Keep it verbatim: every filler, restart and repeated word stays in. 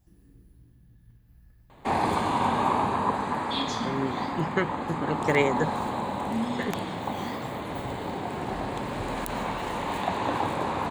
Non credo.